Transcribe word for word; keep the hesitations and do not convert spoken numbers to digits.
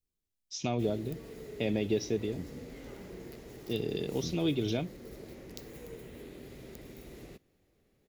Sınav geldi. H M G S diye. Ee, o sınava gireceğim.